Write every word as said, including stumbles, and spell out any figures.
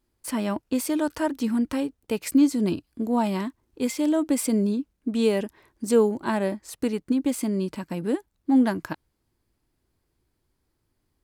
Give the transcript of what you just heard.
सायाव इसेल'थार दिहुनथाय टेक्सनि जुनै ग'वाया इसेल' बेसेननि बियेर, जौ आरो स्पिरिटनि बेसेननि थाखायबो मुंदांखा।